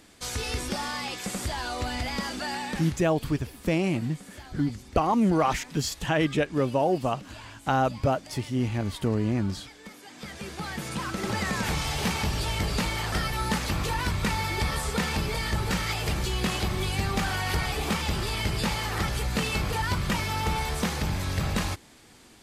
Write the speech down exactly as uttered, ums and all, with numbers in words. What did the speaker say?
He dealt with a fan who bum rushed the stage at Revolver, uh, but to hear how the story ends.